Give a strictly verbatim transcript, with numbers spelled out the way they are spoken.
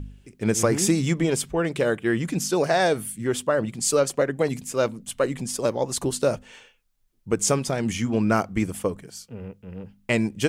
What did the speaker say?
And it's mm-hmm. like, see, you being a supporting character, you can still have your Spider-Man, you can still have Spider-Gwen, you can still have Spider, you can still have all this cool stuff. But sometimes you will not be the focus. Mm-hmm. And just